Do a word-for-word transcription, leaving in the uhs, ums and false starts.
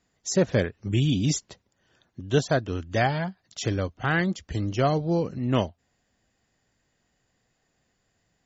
صفر بیست دوصد و ده چهل و پنج پنجاه و نه.